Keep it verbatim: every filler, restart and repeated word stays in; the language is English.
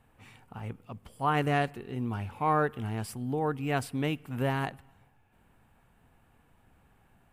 I apply that in my heart, and I ask the Lord, yes, make that